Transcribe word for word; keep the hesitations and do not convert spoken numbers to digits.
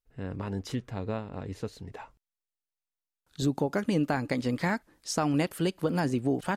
많은 질타가 있었습니다. Dù có các nền tảng cạnh tranh khác, song Netflix vẫn là dịch vụ phát